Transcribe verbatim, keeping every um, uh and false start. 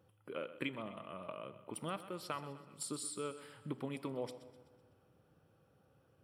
трима а, космонавта, само с а, допълнително още